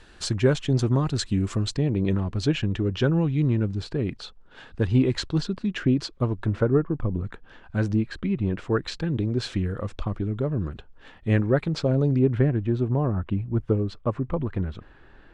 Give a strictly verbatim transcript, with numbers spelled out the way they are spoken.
suggestions of Montesquieu from standing in opposition to a general union of the states, that he explicitly treats of a confederate republic as the expedient for extending the sphere of popular government, and reconciling the advantages of monarchy with those of republicanism.